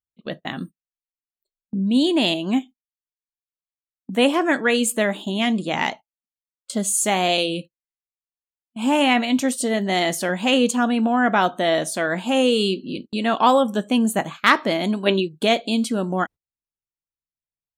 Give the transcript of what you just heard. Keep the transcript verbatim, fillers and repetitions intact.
with them. Meaning they haven't raised their hand yet to say, hey, I'm interested in this, or hey, tell me more about this, or hey, you, you know, all of the things that happen when you get into a more